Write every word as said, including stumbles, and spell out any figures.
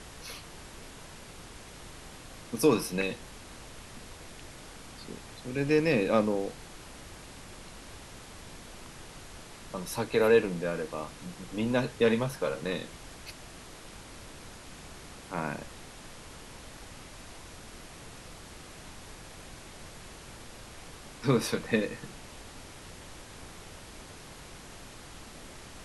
そうですね。そうそれでね、あの、あの避けられるんであれば、みんなやりますからね。はい。そうですよね。